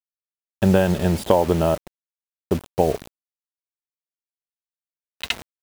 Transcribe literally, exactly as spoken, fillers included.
and then install the nut, the bolt.